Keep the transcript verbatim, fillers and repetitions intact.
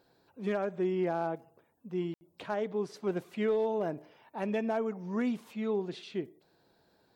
you know, the uh, the cables for the fuel, and, and then they would refuel the ship.